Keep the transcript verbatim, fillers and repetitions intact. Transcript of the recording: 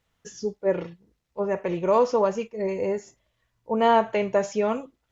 súper, o sea, peligroso o así, que es una tentación,